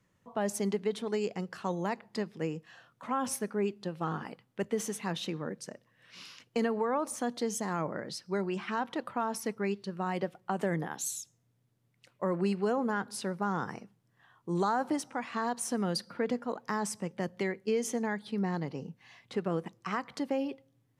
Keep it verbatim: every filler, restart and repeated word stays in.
help us individually and collectively cross the great divide. But this is how she words it. In a world such as ours, where we have to cross the great divide of otherness, or we will not survive, love is perhaps the most critical aspect that there is in our humanity to both activate